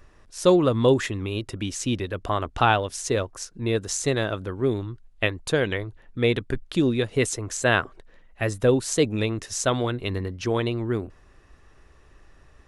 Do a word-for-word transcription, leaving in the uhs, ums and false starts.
Sola motioned me to be seated upon a pile of silks near the center of the room, and turning, made a peculiar hissing sound, as though signaling to someone in an adjoining room.